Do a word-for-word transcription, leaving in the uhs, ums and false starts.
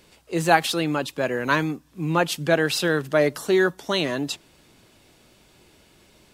is actually much better, and I'm much better served by a clear plan